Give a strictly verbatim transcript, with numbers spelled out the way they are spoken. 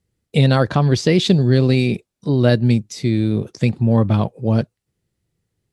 And our conversation really led me to think more about what